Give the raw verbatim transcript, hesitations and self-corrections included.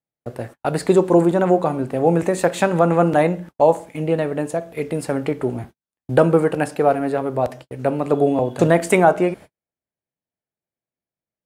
जाता है। अब इसके जो प्रोविजन है वो कहाँ मिलते हैं, वो मिलते हैं section one one nine of Indian evidence act eighteen seventy two में, डम्ब विटनेस के बारे में जहाँ पे बात की है। डम्ब मतलब गूंगा होता है। तो नेक्स्ट थिंग आती है